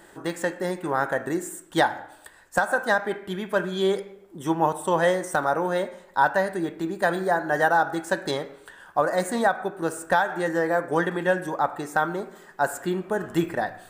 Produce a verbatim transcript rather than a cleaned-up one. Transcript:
देख सकते हैं कि वहाँ का ड्रेस क्या है। साथ साथ यहाँ पे टीवी पर भी ये जो महोत्सव है, समारोह है आता है, तो ये टीवी का भी नज़ारा आप देख सकते हैं। और ऐसे ही आपको पुरस्कार दिया जाएगा, गोल्ड मेडल जो आपके सामने स्क्रीन पर दिख रहा है।